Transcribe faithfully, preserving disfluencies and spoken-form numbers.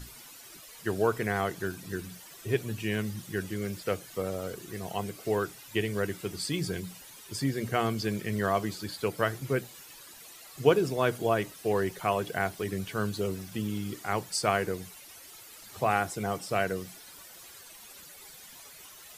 you're working out, you're you're hitting the gym, you're doing stuff, uh, you know, on the court, getting ready for the season. The season comes and, and you're obviously still practicing. But what is life like for a college athlete in terms of the outside of class and outside of